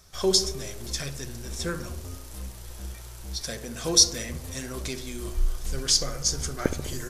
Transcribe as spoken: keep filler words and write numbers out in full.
host name. You type that in the terminal. Just type in host name and it'll give you the response. And for my computer,